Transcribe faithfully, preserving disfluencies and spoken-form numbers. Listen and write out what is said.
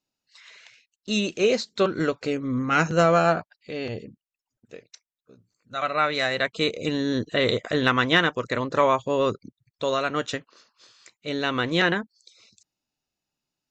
Y esto lo que más daba, eh, de- daba rabia era que en, eh, en la mañana, porque era un trabajo toda la noche, en la mañana